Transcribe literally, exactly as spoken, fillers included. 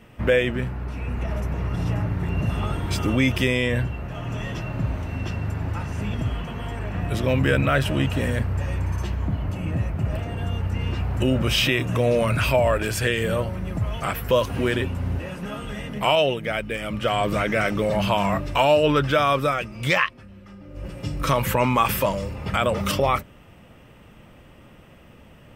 baby. It's the weekend. It's gonna be a nice weekend. Uber shit going hard as hell. I fuck with it. All the goddamn jobs I got going hard. All the jobs I got come from my phone. I don't clock